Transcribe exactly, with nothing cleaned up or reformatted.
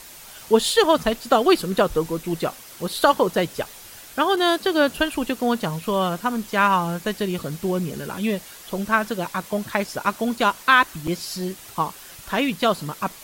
我事后才知道为什么叫德国猪脚，我稍后再讲。然后呢，这个村树就跟我讲说，他们家啊在这里很多年了啦，因为从他这个阿公开始，阿公叫阿别斯，好、哦，台语叫什么阿